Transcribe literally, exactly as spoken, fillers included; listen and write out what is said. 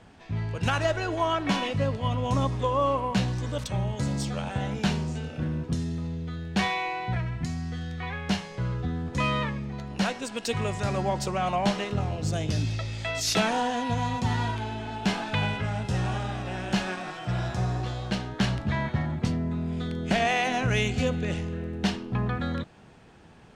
But not everyone, not everyone wanna go through the toils and strife. Like this particular fella walks around all day long singing, shine. Harry Hippie